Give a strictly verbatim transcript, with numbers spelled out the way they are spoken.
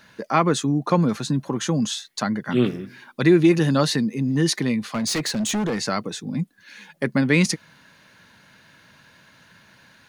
arbejdsuge kommer jo fra sådan en produktionstankegang. Mm-hmm. Og det er jo i virkeligheden også en, en nedskalering fra en seks og en syv dages arbejdsuge, ikke? At man hver eneste